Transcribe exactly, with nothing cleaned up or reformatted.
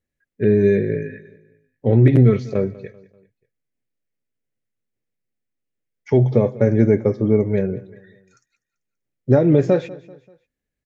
Ee, Onu bilmiyoruz tabii ki. Çok tuhaf, bence de katılıyorum yani. Yani mesaj